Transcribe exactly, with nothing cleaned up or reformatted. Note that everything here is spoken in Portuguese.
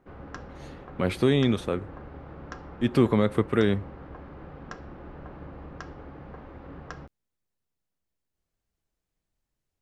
Mas tô indo, sabe? E tu, como é que foi por aí?